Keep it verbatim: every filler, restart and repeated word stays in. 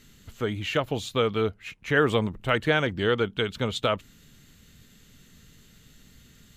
if he shuffles the, the chairs on the Titanic there, that it's going to stop.